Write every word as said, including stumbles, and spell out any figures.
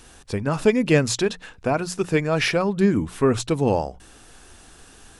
Say nothing against it, that is the thing I shall do first of all.